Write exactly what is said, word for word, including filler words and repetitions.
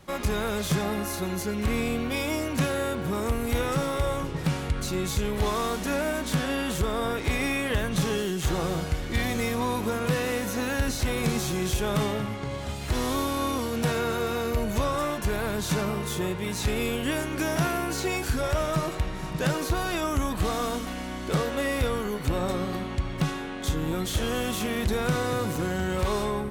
我的手从此匿名的朋友，其实我的执着依然执着，与你无关泪自行吸收，不能握的手却比情人更亲厚，当所有如果都没有如果，只有失去的温柔。